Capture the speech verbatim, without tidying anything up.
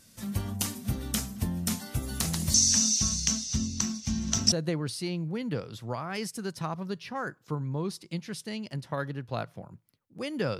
Said they were seeing Windows rise to the top of the chart for most interesting and targeted platform. Windows.